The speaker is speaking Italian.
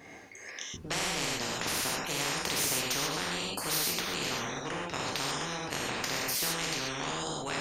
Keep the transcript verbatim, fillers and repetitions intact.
Bellendorf e altri sei giovani costituirono un gruppo autonomo per la creazione di un nuovo web